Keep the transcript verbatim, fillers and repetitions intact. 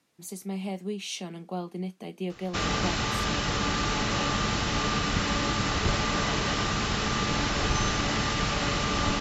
sut mae heddweision yn gweld unedau diogelwch plant.